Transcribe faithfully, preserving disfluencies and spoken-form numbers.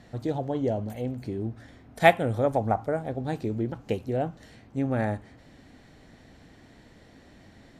chứ không bao giờ mà em kiểu thoát ra khỏi cái vòng lặp đó. Em cũng thấy kiểu bị mắc kẹt dữ lắm. Nhưng mà